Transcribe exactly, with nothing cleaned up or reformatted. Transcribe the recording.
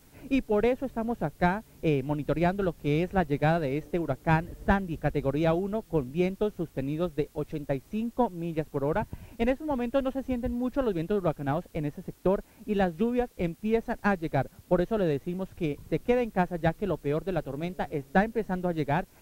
Y por eso estamos acá eh, monitoreando lo que es la llegada de este huracán Sandy, categoría uno, con vientos sostenidos de ochenta y cinco millas por hora. En estos momentos no se sienten mucho los vientos huracanados en ese sector y las lluvias empiezan a llegar. Por eso le decimos que se quede en casa, ya que lo peor de la tormenta está empezando a llegar